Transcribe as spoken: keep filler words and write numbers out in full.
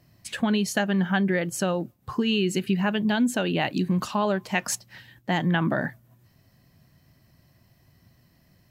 twenty-seven hundred. So please, if you haven't done so yet, you can call or text that number.